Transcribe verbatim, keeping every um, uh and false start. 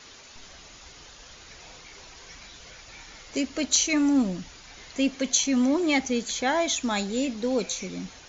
Ты почему? Ты почему не отвечаешь моей дочери?